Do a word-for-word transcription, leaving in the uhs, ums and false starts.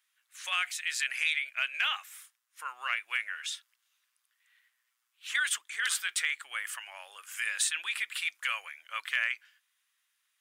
Fox isn't hating enough for right-wingers. Here's, here's the takeaway from all of this, and we could keep going, okay?